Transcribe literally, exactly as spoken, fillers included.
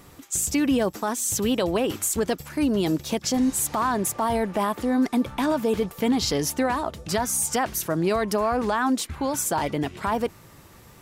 Studio Plus Suite awaits with a premium kitchen, spa-inspired bathroom, and elevated finishes throughout. Just steps from your door, lounge poolside in a private